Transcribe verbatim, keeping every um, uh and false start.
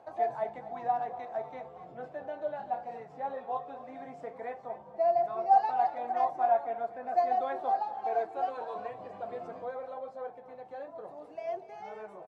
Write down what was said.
Hay que cuidar, hay que, hay que, no estén dando la, la credencial, el voto es libre y secreto. No, para que no, para que no estén haciendo eso. Pero esto es lo de los lentes también. ¿Se puede ver la bolsa a ver qué tiene aquí adentro? Sus lentes. A verlo.